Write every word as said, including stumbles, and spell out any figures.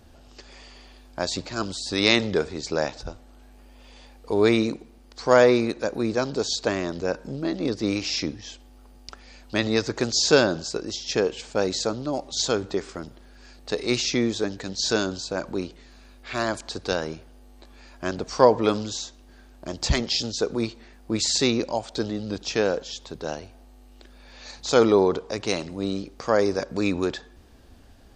As he comes to the end of his letter, we pray that we'd understand that many of the issues, many of the concerns that this church face are not so different to issues and concerns that we have today, and the problems and tensions that we, we see often in the church today. So, Lord, again, we pray that we would